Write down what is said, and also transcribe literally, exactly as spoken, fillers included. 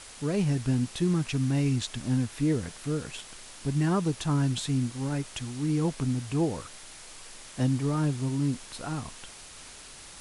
Ray had been too much amazed to interfere at first, but now the time seemed right to reopen the door and drive the lynx out.